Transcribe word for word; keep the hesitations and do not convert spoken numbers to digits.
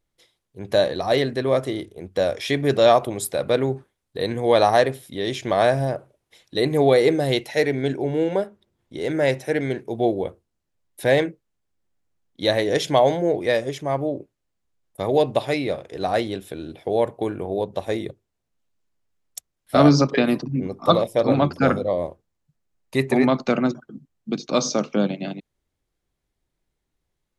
انت العيل دلوقتي انت شبه ضيعته مستقبله، لان هو لا عارف يعيش معاها. لان هو يا اما هيتحرم من الامومه، يا اما هيتحرم من الابوه. فاهم؟ يا هيعيش مع امه يا هيعيش مع ابوه. فهو الضحيه، العيل في الحوار كله هو الضحيه. اه فانا بالظبط، يعني شايف هم ان الطلاق أك- هم فعلا اكتر ظاهره هم كترت. اكتر ناس بتتأثر فعلا يعني.